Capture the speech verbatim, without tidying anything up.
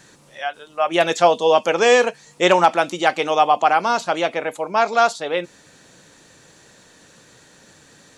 lo habían echado todo a perder, era una plantilla que no daba para más, había que reformarla, se ven...